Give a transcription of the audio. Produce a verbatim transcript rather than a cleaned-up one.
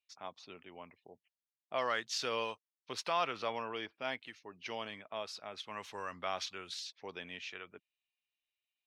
Absolutely wonderful. All right. So, for starters, I want to really thank you for joining us as one of our ambassadors for the initiative.